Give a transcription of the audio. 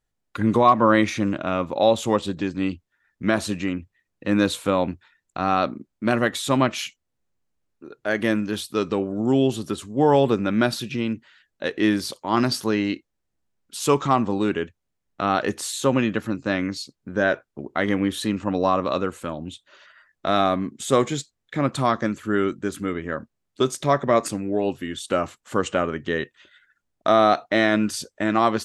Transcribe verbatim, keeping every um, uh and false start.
conglomeration of all sorts of Disney messaging in this film. Uh, matter of fact, so much, again, just the, the rules of this world and the messaging is honestly so convoluted. Uh, it's so many different things that, again, we've seen from a lot of other films. Um, so just kind of talking through this movie here. Let's talk about some worldview stuff first out of the gate. Uh, and and obviously